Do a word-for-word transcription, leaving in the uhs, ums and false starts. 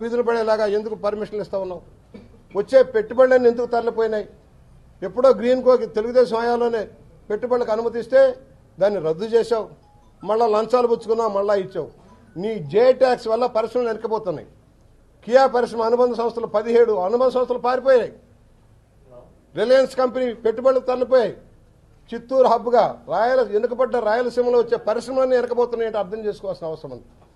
వీధులు పడేలాగా ఎందుకు పర్మిషన్లు ఇస్తా ఉన్నాం? వచ్చే పెట్టుబడులన్నీ ఎందుకు తరలిపోయినాయి? ఎప్పుడో గ్రీన్ కోకి తెలుగుదేశం హయాంలోనే పెట్టుబడులకు అనుమతిస్తే దాన్ని రద్దు చేశావు, మళ్ళా లంచాలు పుచ్చుకున్నావు, మళ్ళా ఇచ్చావు. నీ జే ట్యాక్స్ వల్ల పరిశ్రమలు వెనకపోతున్నాయి. కియా పరిశ్రమ అనుబంధ సంస్థలు పదిహేడు అనుబంధ సంస్థలు పారిపోయాయి. రిలయన్స్ కంపెనీ పెట్టుబడులు తరలిపోయాయి. చిత్తూరు హబ్గా రాయల వెనుకబడ్డ రాయలసీమలో వచ్చే పరిశ్రమలన్నీ వెనకపోతున్నాయంటే అర్థం చేసుకోవాల్సిన అవసరం ఉంది.